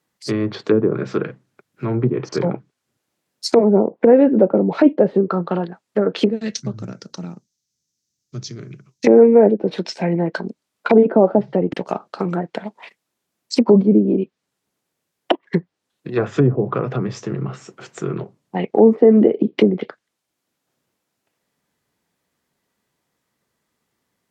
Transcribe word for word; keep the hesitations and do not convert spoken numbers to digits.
えー、ちょっとやだよね、それ。のんびりやりたいの。しかもさ、プライベートだからもう入った瞬間からじゃん。だから着替えとかからだから。間違いない。考えるとちょっと足りないかも。髪乾かしたりとか考えたら。結構ギリギリ。安い方から試してみます、普通の。はい、温泉で行ってみてください。